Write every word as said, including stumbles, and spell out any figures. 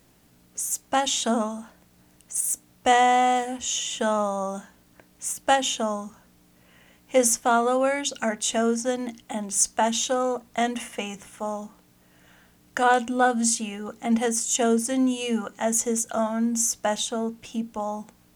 special, special, special. His followers are chosen and special and faithful. God loves you and has chosen you as His own special people.